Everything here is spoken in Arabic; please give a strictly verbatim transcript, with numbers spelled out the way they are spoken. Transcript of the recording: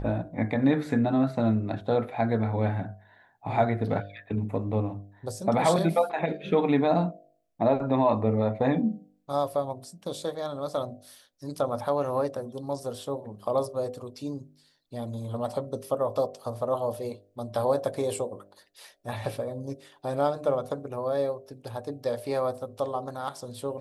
يعني كان نفسي ان انا مثلا اشتغل في حاجه بهواها، او حاجه تبقى مم. حياتي المفضله. بس انت مش فبحاول دلوقتي شايف. احب شغلي بقى على قد ما اقدر بقى، فاهم؟ اه فاهمك، بس انت مش شايف يعني إن مثلا انت لما تحول هوايتك دي لمصدر شغل خلاص بقت روتين؟ يعني لما تحب تفرغ طاقتك هتفرغها في ايه؟ ما انت هوايتك هي شغلك. يعني فاهمني؟ اي نعم، انت لما تحب الهواية وتبدأ هتبدع فيها وهتطلع منها احسن شغل.